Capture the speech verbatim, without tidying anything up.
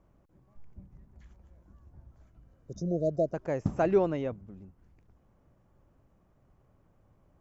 Почему вода такая соленая, блин?